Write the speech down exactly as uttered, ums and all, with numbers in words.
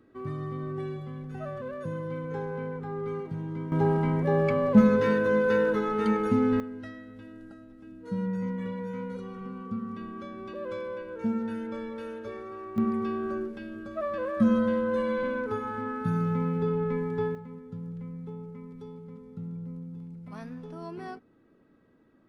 Cuando me